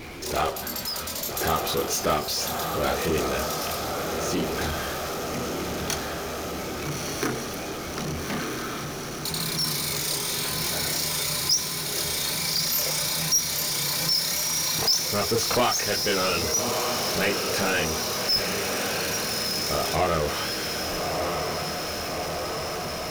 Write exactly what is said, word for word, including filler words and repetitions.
Stop. Stop so it stops without hitting the seat. Now if this clock had been on nighttime uh, auto,